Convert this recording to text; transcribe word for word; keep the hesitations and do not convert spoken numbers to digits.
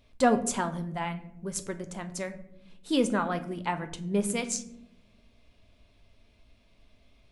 "Don't tell him, then," whispered the tempter. "He is not likely ever to miss it."